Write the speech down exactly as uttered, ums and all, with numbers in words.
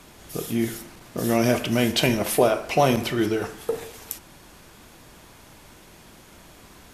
But you are going to have to maintain a flat plane through there.